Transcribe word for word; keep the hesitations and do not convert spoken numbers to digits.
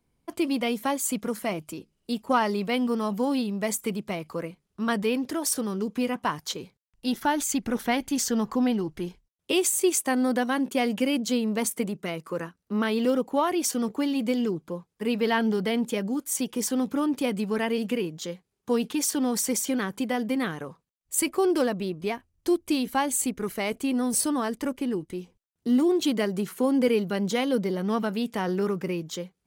Guardatevi dai falsi profeti, i quali vengono a voi in veste di pecore, ma dentro sono lupi rapaci. I falsi profeti sono come lupi. Essi stanno davanti al gregge in veste di pecora, ma i loro cuori sono quelli del lupo, rivelando denti aguzzi che sono pronti a divorare il gregge, poiché sono ossessionati dal denaro. Secondo la Bibbia, tutti i falsi profeti non sono altro che lupi. Lungi dal diffondere il Vangelo della nuova vita al loro gregge,